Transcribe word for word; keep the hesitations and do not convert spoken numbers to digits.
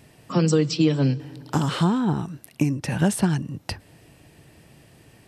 Konsultieren. Aha, interessant.